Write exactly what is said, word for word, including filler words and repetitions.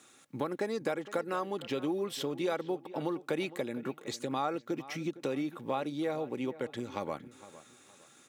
بۄنہٕ کنہِ درج کرنہٕ آمُت جدول سعودی عربُک امُل قری کیلنڈرُک استعمال کٔرِتھ چھُ یہِ تٲریخ واریاہو ؤرۍیو پٮ۪ٹھٕ ہاوان